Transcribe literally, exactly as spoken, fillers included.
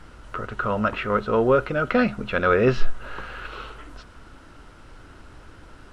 protocol, make sure it's all working okay, which I know it is.